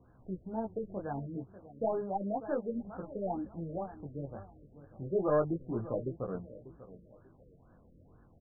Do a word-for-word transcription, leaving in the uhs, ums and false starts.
你从那背后的人物 ，so we are never going to perform and work together. 你这个地区是different.